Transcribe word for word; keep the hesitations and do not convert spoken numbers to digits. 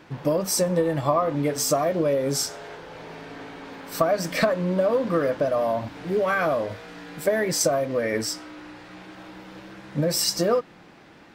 Both send it in hard and get sideways. Five's got no grip at all. Wow. Very sideways. And they're still